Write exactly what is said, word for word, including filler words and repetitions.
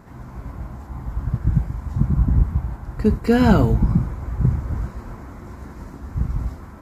Good girl.